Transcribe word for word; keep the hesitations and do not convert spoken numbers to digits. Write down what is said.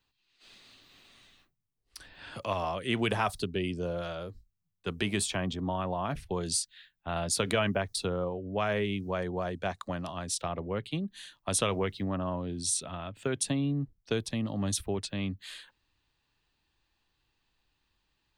Oh, it would have to be the the biggest change in my life was, uh, so going back to way, way, way back when I started working. I started working when I was uh, thirteen, thirteen, almost fourteen.